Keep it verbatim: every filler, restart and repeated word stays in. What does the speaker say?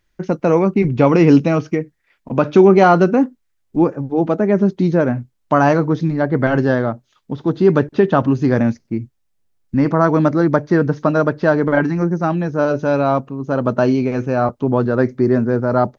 सत्तर होगा कि जबड़े हिलते हैं उसके। और बच्चों को क्या आदत है, वो वो पता कैसा टीचर है, पढ़ाएगा कुछ नहीं, जाके बैठ जाएगा। उसको चाहिए बच्चे चापलूसी करें उसकी। नहीं पढ़ा कोई मतलब, बच्चे दस पंद्रह बच्चे आगे बैठ जाएंगे उसके सामने, सर सर आप सर बताइए कैसे, आप तो बहुत ज्यादा एक्सपीरियंस है सर, आप